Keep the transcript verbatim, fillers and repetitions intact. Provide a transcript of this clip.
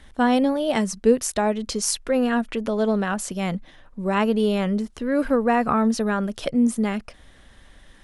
Finally, as Boots started to spring after the little mouse again, Raggedy Ann threw her rag arms around the kitten's neck.